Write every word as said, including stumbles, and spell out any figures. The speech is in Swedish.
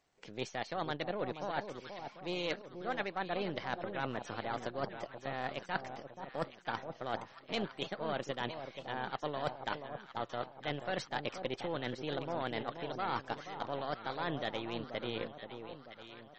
Vissa, ja, men det beror ju på att vi, då när vi bandar in det här programmet så har det alltså gått äh, exakt åtta, förlåt, femtio år sedan äh, Apollo åtta, alltså den första expeditionen till månen och tillbaka. Apollo åtta landade ju inte, det, det, det,